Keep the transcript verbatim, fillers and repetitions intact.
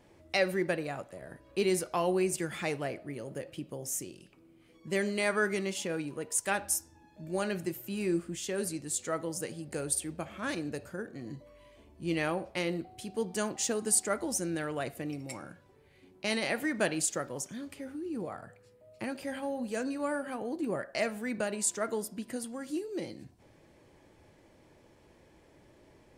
everybody out there, it is always your highlight reel that people see. They're never going to show you, like Scott's one of the few who shows you the struggles that he goes through behind the curtain, you know, and people don't show the struggles in their life anymore. And everybody struggles. I don't care who you are. I don't care how young you are or how old you are. Everybody struggles because we're human.